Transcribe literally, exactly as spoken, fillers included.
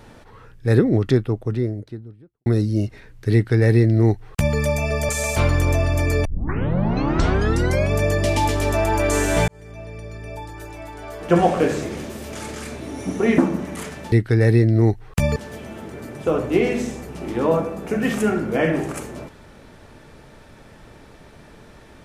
Lari ngote to koring kido me yin tere ke lari no democracy, freedom. Tere ke lari no. So this your traditional value